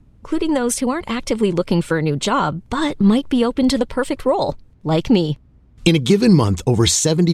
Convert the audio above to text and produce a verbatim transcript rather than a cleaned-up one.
including those who aren't actively looking for a new job but might be open to the perfect role, like me. In a given month, over seventy